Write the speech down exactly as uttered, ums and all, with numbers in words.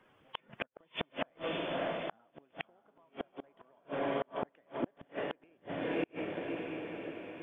the question side. Uh, we'll talk about that later on. Okay, let's